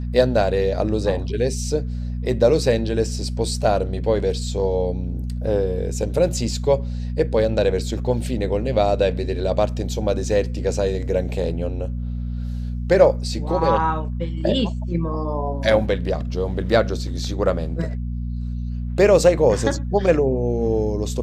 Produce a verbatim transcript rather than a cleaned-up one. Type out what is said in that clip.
e andare a Los Angeles e da Los Angeles spostarmi poi verso mh, eh, San Francisco e poi andare verso il confine col Nevada e vedere la parte insomma desertica, sai, del Grand Canyon. Però siccome Wow, eh, è un bellissimo. bel viaggio, è un bel viaggio sic- sicuramente. Beh. Però sai cosa? Siccome lo, lo sto